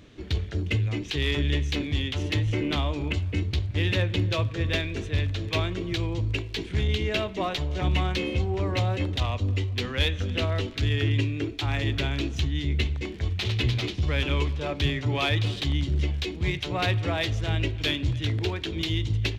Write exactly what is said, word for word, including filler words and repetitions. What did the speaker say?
Ramsey missus now, eleven up of them said van you, three a bottom and four a top, the rest are playing hide and seek. Spread out a big white sheet with white rice and plenty goat meat.